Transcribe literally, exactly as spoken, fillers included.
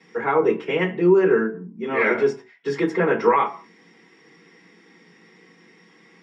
or how they can't do it, or, you know, yeah. it just, just gets kind of dropped.